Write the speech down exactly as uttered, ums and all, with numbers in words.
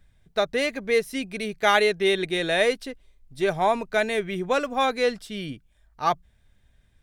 ततेक बेसी गृहकार्य देल गेल अछि जे हम कने विह्वल भऽ गेल छी आ